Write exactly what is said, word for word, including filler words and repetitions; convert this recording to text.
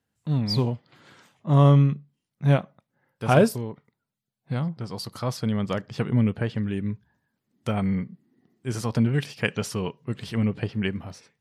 Mhm. So. Ähm, ja. Das heißt, ist so, ja? Das ist auch so krass, wenn jemand sagt, ich habe immer nur Pech im Leben, dann ist es auch deine Wirklichkeit, dass du wirklich immer nur Pech im Leben hast.